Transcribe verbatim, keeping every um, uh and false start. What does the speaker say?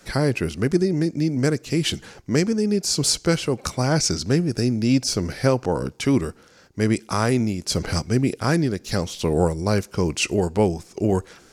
psychiatrist. Maybe they need medication. Maybe they need some special classes. Maybe they need some help or a tutor. Maybe I need some help. Maybe I need a counselor or a life coach or both. Or